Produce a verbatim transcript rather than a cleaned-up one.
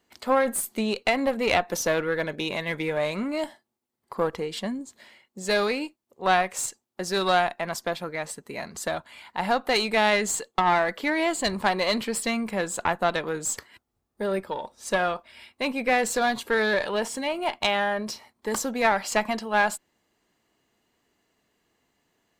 Towards the end of the episode, we're going to be interviewing, quotations, Zoe, Lex, Azula, and a special guest at the end. So I hope that you guys are curious and find it interesting, because I thought it was really cool. So thank you guys so much for listening, and this will be our second to last